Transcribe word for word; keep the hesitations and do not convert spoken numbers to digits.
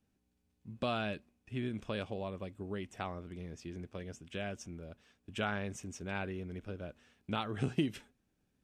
but he didn't play a whole lot of like great talent at the beginning of the season. They played against the Jets and the, the Giants, Cincinnati, and then he played that not really